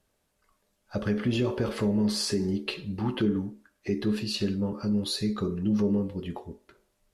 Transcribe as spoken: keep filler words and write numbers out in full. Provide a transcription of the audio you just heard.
Après plusieurs performances scéniques, Bouteloup est officiellement annoncé comme nouveau membre du groupe.